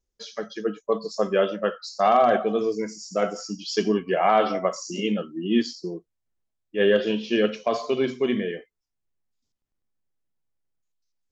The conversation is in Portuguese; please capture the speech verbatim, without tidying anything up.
estimativa de quanto essa viagem vai custar e todas as necessidades assim, de seguro viagem, vacina, visto. E aí a gente, eu te passo tudo isso por e-mail.